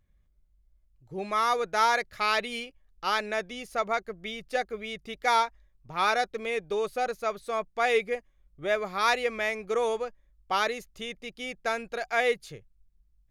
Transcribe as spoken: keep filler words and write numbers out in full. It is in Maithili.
घुमावदार खाड़ी आ नदीसभक बीचक वीथिका भारतमे दोसर सबसँ पैघ व्यवहार्य मैङ्ग्रोव पारिस्थितिकी तन्त्र अछि।